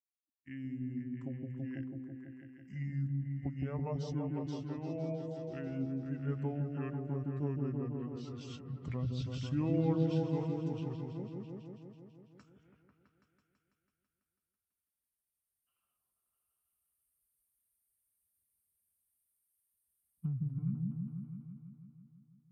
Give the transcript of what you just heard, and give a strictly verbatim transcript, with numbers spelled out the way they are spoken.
y como que y ponía más información, eh, tiene todo que ver con esto de la transición y todo eso.